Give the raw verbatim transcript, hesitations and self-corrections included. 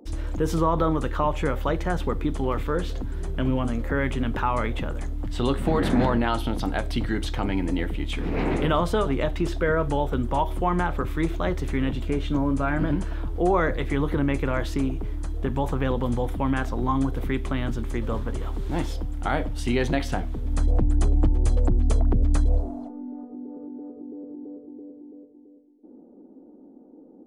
This is all done with a culture of Flite Test where people are first, and we want to encourage and empower each other. So look forward to more announcements on F T groups coming in the near future. And also the F T Sparrow, both in bulk format for free flights if you're in an educational environment, mm-hmm. or if you're looking to make it R C, they're both available in both formats along with the free plans and free build video. Nice. All right, see you guys next time.